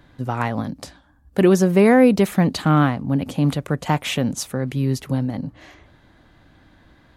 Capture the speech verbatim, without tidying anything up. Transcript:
violent. But it was a very different time when it came to protections for abused women.